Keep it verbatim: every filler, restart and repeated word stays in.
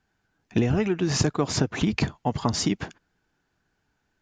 Les règles de ces accords s'appliquent, en principe,